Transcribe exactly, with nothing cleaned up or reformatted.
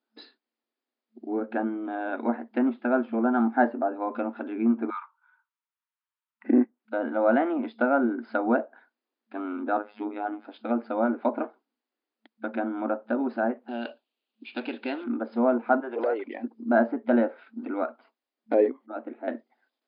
وكان واحد تاني اشتغل شغلانة محاسب عادي، هو كانوا خريجين تجارة. الأولاني اشتغل سواق، كان بيعرف يسوق يعني، فاشتغل سواق لفترة، فكان مرتبه ساعتها مش فاكر كام، بس هو لحد دلوقتي قليل يعني. بقى ستة آلاف دلوقتي ايوه. في الوقت الحالي.